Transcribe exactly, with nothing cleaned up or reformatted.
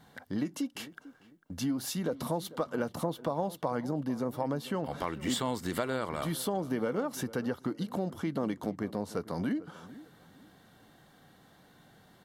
l'éthique dit aussi la, transpa- la transparence, par exemple, des informations. On parle du Et sens des valeurs, là. Du sens des valeurs, c'est-à-dire que, y compris dans les compétences attendues,